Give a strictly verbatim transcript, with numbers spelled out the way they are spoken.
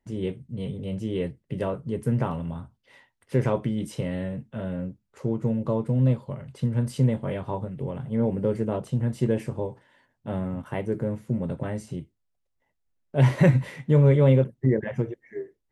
也年年纪也比较也增长了嘛，至少比以前嗯初中、高中那会儿青春期那会儿要好很多了。因为我们都知道青春期的时候，嗯，孩子跟父母的关系，用个用一个词语来说就是。